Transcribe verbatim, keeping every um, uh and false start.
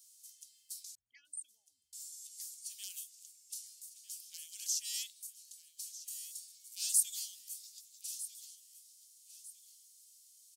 quinze secondes. C'est bien là. Allez, relâchez. vingt secondes.